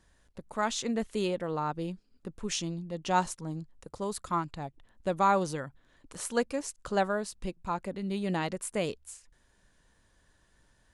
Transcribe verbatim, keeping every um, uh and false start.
The crush in the theater lobby, the pushing, the jostling, the close contact, the rouser, the slickest, cleverest pickpocket in the United States.